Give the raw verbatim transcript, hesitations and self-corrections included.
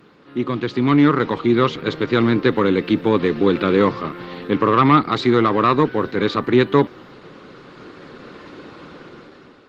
Y con testimonios recogidos especialmente por el equipo de Vuelta de Hoja. El programa ha sido elaborado por Teresa Prieto.